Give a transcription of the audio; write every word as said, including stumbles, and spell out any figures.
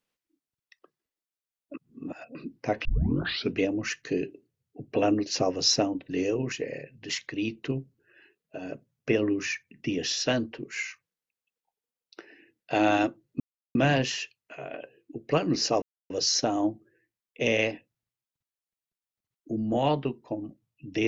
Está aqui, nós sabemos que o plano de salvação de Deus é descrito uh, pelos dias santos, uh, mas uh, o plano de salvação é o modo como